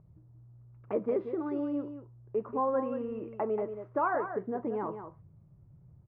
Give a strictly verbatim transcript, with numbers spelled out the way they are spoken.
Additionally, equality, I mean, it starts, if nothing else,